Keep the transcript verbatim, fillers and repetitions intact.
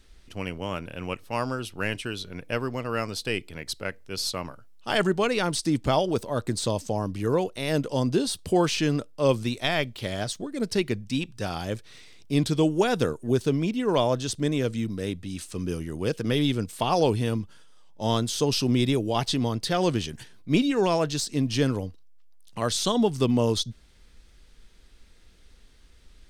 twenty-one and what farmers, ranchers, and everyone around the state can expect this summer. Hi, everybody. I'm Steve Powell with Arkansas Farm Bureau, and on this portion of the AgCast, we're going to take a deep dive into the weather with a meteorologist many of you may be familiar with, and maybe even follow him on social media, watch him on television. Meteorologists in general are some of the most